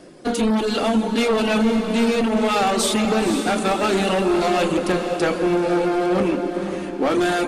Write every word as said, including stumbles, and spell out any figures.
والأرض وله الدين واصبا أفغير الله تتقون وما